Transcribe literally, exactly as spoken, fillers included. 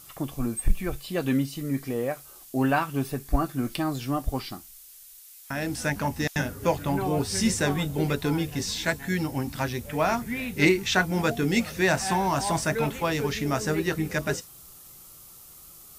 contre le futur tir de missiles nucléaires au large de cette pointe le quinze juin prochain. La M cinquante et un porte en gros six à huit bombes atomiques et chacune ont une trajectoire et chaque bombe atomique fait à cent à cent cinquante fois Hiroshima. Ça veut dire une capacité